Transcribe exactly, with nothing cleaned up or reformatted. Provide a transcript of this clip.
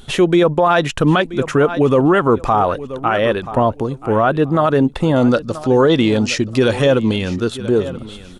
She'll be obliged to make the trip with a river pilot, I added promptly, for I did not intend that the Floridians should get ahead of me in this business.